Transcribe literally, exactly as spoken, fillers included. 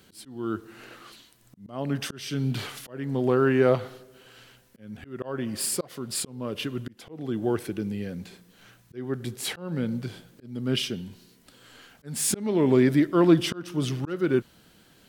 who were malnutritioned, fighting malaria, and who had already suffered so much, it would be totally worth it in the end. They were determined in the mission. And similarly, the early church was riveted.